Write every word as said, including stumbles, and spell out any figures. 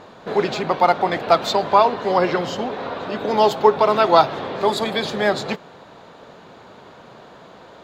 Curitiba para conectar com São Paulo, com a região sul e com o nosso Porto Paranaguá. Então são investimentos de